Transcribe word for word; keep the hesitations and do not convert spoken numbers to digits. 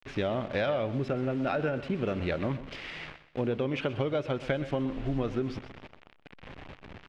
Ja, ja, muss halt eine Alternative dann her, ne? Und der Domi schreibt, Holger ist halt Fan von Homer Simpson.